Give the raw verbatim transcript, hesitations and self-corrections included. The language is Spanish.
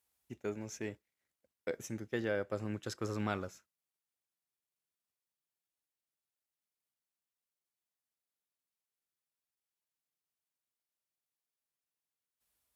Quizás, no sé. eh, Siento que allá pasan muchas cosas malas.